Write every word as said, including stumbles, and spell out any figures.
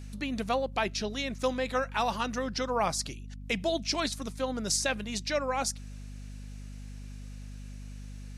being developed by Chilean filmmaker Alejandro Jodorowsky. A bold choice for the film in the seventies, Jodorowsky